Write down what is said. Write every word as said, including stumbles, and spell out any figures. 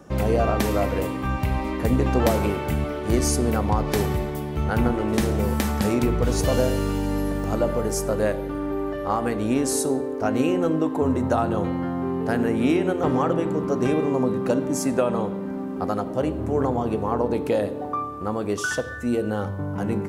ತಯಾರಾಗೋದಾದರೆ ಖಂಡಿತವಾಗಿ ಯೇಸುವಿನ ಮಾತು ನನ್ನನ್ನು ನಿನ್ನನ್ನು ಧೈರ್ಯಪಡಿಸ್ತದೆ, ಬಲಪಡಿಸ್ತದೆ. ಆಮೇಲೆ ಯೇಸು ತಾನೇನಂದುಕೊಂಡಿದ್ದಾನೋ, ತನ್ನ ಏನನ್ನು ಮಾಡಬೇಕು ಅಂತ ದೇವರು ನಮಗೆ ಕಲ್ಪಿಸಿದ್ದಾನೋ ಅದನ್ನು ಪರಿಪೂರ್ಣವಾಗಿ ಮಾಡೋದಕ್ಕೆ ನಮಗೆ ಶಕ್ತಿಯನ್ನು ಅನುಗ್ರಹ